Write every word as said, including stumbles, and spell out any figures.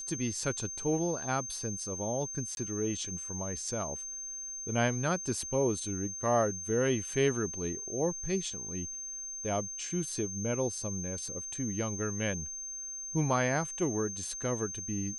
to be such a total absence of all consideration for myself that I am not disposed to regard very favorably or patiently the obtrusive meddlesomeness of two younger men, whom I afterward discovered to be